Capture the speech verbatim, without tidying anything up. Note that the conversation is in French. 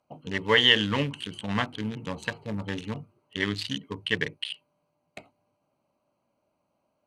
Les voyelles longues se sont maintenues dans certaines régions et aussi au Québec.